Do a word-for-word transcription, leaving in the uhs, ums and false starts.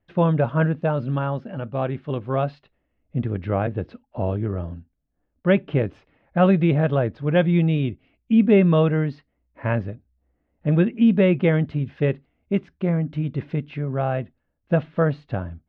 transformed one hundred thousand miles and a body full of rust into a drive that's all your own. Brake kits, L E D headlights, whatever you need, eBay Motors has it. And with eBay Guaranteed Fit, it's guaranteed to fit your ride the first time.